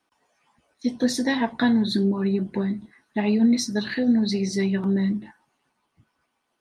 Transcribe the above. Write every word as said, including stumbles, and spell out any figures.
Tiṭ-is d aɛeqqa n uzemmur yewwan, leɛyun-is d lxiḍ n uzegza yeɣman.